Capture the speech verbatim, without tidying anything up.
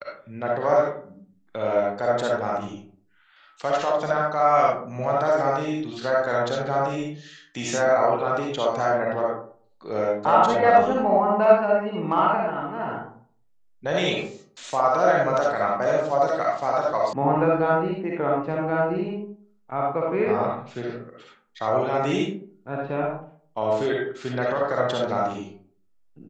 Natwar Karamchand Gandhi. First option है आपका मोहनदास गांधी, दूसरा है करमचंद गांधी, तीसरा है राहुल गांधी, चौथा है नटवर आपने क्या पूछा? मोहनदास गांधी माँ का नाम ना? नहीं नहीं, फादर एंड मदर का नाम। पहले फादर का फादर का मोहनदास गांधी, फिर करमचंद गांधी, आपका फिर हाँ, फिर राहुल गांधी, अच्छा, और फिर फिर नटवर करमचंद गांधी।